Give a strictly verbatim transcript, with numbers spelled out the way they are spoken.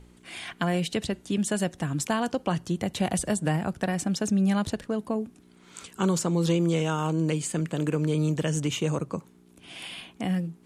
Ale ještě předtím se zeptám, stále to platí, ta ČSSD, o které jsem se zmínila před chvilkou? Ano, samozřejmě, já nejsem ten, kdo mění dres, když je horko.